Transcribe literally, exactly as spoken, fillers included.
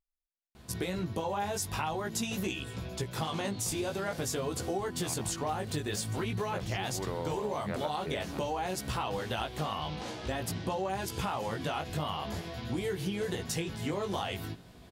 Spin Boaz Power T V. To comment, see other episodes, or to subscribe to this free broadcast, go to our blog at boaz power dot com. That's boaz power dot com. We're here to take your life